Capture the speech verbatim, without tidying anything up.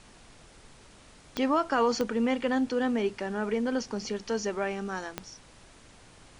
Llevó a cabo su primer gran tour americano abriendo los conciertos de Bryan Adams.